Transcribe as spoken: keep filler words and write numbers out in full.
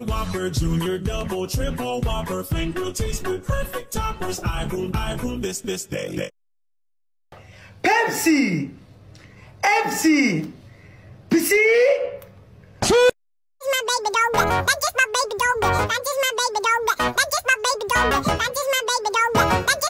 Whopper, Junior, Double, Triple Whopper, Finger taste good, perfect toppers. I rule, I rule this, this day. Pepsi! Pepsi! Pepsi! That's just my baby dog. That's just my baby dog. That's just my baby dog. That's just my baby dog. That's just my baby dog. That's just